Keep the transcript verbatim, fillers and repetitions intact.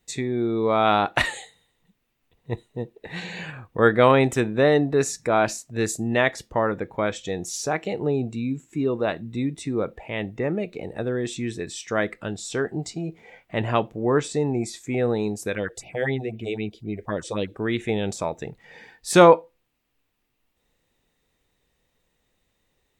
to... Uh, we're going to then discuss this next part of the question. Secondly, do you feel that due to a pandemic and other issues that strike uncertainty and help worsen these feelings that are tearing the gaming community apart, so like griefing and insulting? So